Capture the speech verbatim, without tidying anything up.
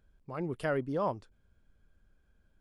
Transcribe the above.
Mine would carry beyond.